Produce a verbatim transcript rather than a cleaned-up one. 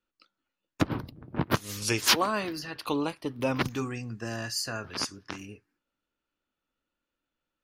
The Clives had collected them during their service with the